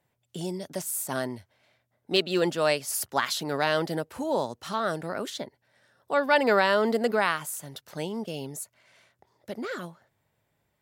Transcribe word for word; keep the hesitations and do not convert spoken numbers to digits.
in the sun. Maybe you enjoy splashing around in a pool, pond, or ocean, or running around in the grass and playing games. But now,